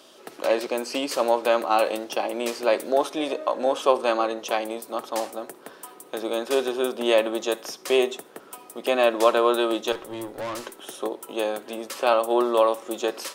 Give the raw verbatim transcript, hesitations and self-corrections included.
As you can see, some of them are in Chinese, like mostly most of them are in Chinese, not some of them. As you can see, this is the add widgets page. We can add whatever the widget we want. So yeah, these are a whole lot of widgets.